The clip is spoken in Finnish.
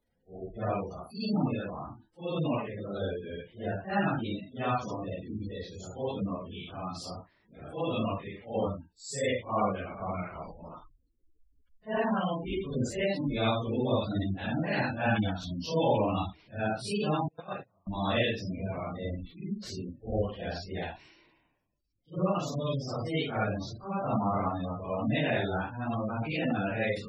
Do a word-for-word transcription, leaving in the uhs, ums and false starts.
jaluta ihmettelevaan Fotonordialta löytyy. Ja tämäkin jakso on tehty yhteistyössä Fotonordin kanssa. Ja Fotonordi on se Caldera kamerakauppa. Tämähän on pikkuisen seitsemänkin jakso luossa, niin tämän tämän jakson soolona. Ja siitä on kaikkemaan edellisen kerran tehnyt yksin podcastia. Joonas on tosissaan seikailemassa katamaranilla tuolla merellä. Hän on vähän pienemmällä reissulla.